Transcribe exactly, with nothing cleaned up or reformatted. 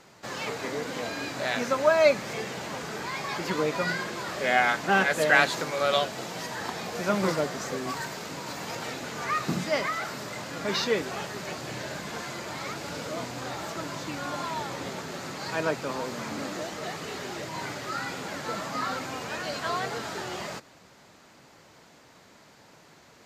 Yeah. He's awake! Did you wake him? Yeah, ah, I scratched him a little. He's almost back to sleep. Sit. I should. So cute. I like the whole one.